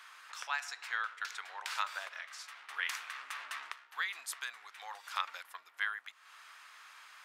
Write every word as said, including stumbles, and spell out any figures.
Classic character to Mortal Kombat X, Raiden. Raiden's been with Mortal Kombat from the very beginning.